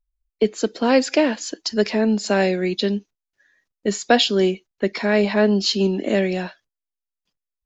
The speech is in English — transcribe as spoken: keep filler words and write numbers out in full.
It supplies gas to the Kansai region, especially the Keihanshin area.